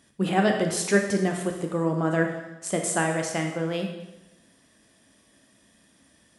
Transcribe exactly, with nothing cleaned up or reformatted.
We haven't been strict enough with the girl, Mother, said Cyrus angrily.